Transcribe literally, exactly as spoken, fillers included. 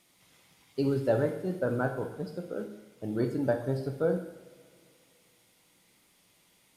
It was directed by Michael Cristofer and written by Cristofer.